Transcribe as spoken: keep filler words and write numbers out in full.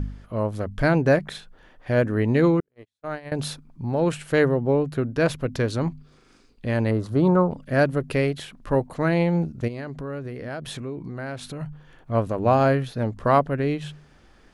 of the Pandects had renewed a science most favorable to despotism, and his venal advocates proclaimed the emperor the absolute master of the lives and properties